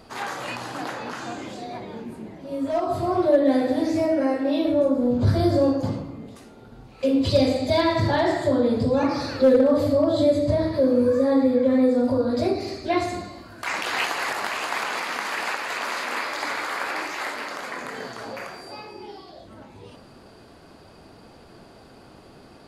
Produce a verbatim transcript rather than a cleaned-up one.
Les enfants de la deuxième année vont vous présenter une pièce théâtrale sur les droits de l'enfant. J'espère que vous allez bien les encourager. Merci.